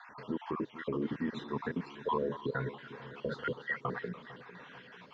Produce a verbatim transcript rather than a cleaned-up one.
Los instruments foren especialment